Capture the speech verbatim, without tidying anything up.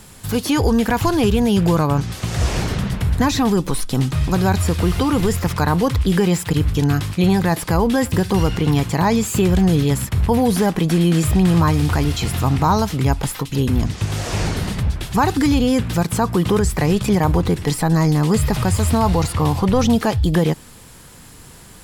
Здравствуйте, у микрофона Ирина Егорова. В нашем выпуске. Во Дворце культуры выставка работ Игоря Скрипкина. Ленинградская область готова принять ралли «Северный лес». Вузы определились с минимальным количеством баллов для поступления. В арт-галерее Дворца культуры «Строитель» работает персональная выставка сосновоборского художника Игоря